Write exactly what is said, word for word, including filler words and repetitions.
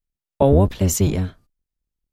overplacere